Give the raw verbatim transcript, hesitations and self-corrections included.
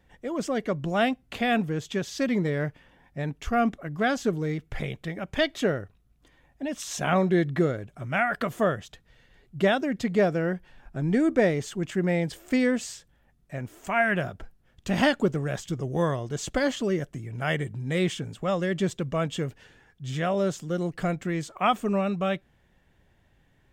It was like a blank canvas just sitting there, and Trump aggressively painting a picture. And it sounded good. America first. Gathered together a new base which remains fierce and fired up. To heck with the rest of the world, especially at the United Nations. Well, they're just a bunch of jealous little countries, often run by